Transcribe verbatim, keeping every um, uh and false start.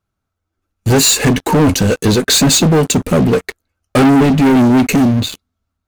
This headquarter is accessible to public only during weekends.